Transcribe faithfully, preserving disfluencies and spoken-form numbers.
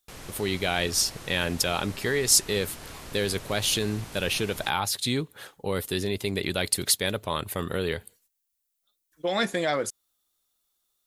for you guys, and uh, I'm curious if there's a question that I should have asked you, or if there's anything that you'd like to expand upon from earlier. The only thing I would